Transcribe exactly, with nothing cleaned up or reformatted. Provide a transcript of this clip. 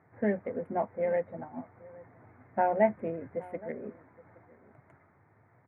proved it was not the original. Paoletti disagreed.